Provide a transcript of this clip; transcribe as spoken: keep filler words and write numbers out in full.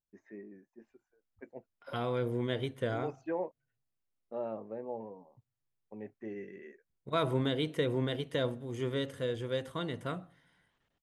C'est c'est- c'est- c'est cette Ah ouais, vous méritez, hein? émotion. Ah, vraiment, on était. Ouais, vous méritez, vous méritez. Vous- Je vais être, je vais être honnête, hein?